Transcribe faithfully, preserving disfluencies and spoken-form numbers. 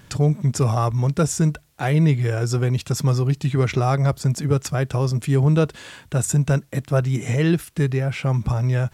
getrunken zu haben. Und das sind einige. Also wenn ich das mal so richtig überschlagen habe, sind es über zweitausendvierhundert. Das sind dann etwa die Hälfte der Champagner,